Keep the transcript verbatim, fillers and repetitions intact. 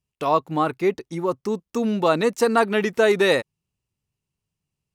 Stock market ಇವತ್ತು ತುಂಬಾನೇ ಚೆನ್ನಾಗ್ ನಡೀತಾ ಇದೆ.